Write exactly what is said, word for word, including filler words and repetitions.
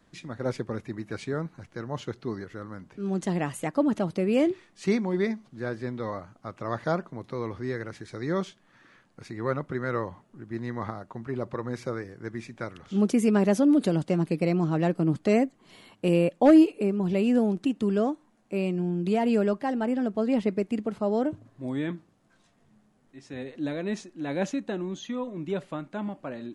Muchísimas gracias por esta invitación a este hermoso estudio, realmente. Muchas gracias. ¿Cómo está usted? ¿Bien? Sí, muy bien. Ya yendo a, a trabajar, como todos los días, gracias a Dios. Así que, bueno, primero vinimos a cumplir la promesa de, de visitarlos. Muchísimas gracias. Son muchos los temas que queremos hablar con usted. Eh, hoy hemos leído un título en un diario local. Mariano, ¿lo podrías repetir, por favor? Muy bien. Dice, la, la Gaceta anunció un día fantasma para el